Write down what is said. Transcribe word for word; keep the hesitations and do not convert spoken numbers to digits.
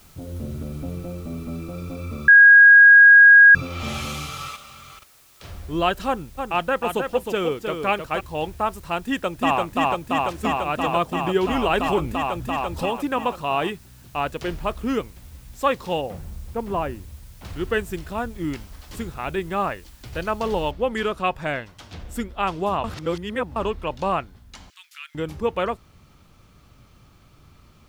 หลายท่านอาจได้ประสบพบเจอกับการขายของตามสถานที่ต่างๆซึ่งอาจจะมาคนเดียวหรือหลายคนของที่นำมาขายอาจจะเป็นพระเครื่องสร้อยคอกำไลหรือเป็นสินค้าอื่นซึ่งหาได้ง่ายแต่นำมาหลอกว่ามีราคาแพงซึ่งอ้างว่าเดี๋ยวนี้ไม่มีรถกลับบ้านต้องการเงินเพื่อไปรัก